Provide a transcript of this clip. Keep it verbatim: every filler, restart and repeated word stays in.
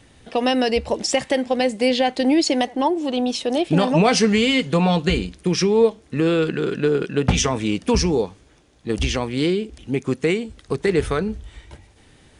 Quand même des pro certaines promesses déjà tenues, c'est maintenant que vous démissionnez finalement? Non, moi je lui ai demandé, toujours le, le, le, le dix janvier, toujours le dix janvier, il m'écoutait au téléphone.